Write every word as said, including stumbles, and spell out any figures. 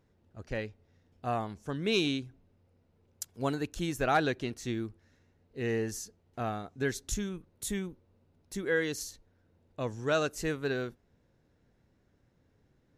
Okay? Um, for me, one of the keys that I look into is uh, there's two, two, two areas of relative